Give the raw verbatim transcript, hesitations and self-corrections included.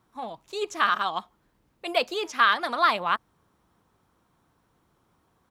โหขี้ฉาเหรอเป็นเด็กขี้ฉาตั้งแต่เมื่อไหร่วะ